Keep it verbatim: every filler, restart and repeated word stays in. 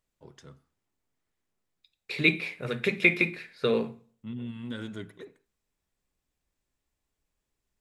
Laute. Klick, also klick, klick, klick, so. Mm, da sind so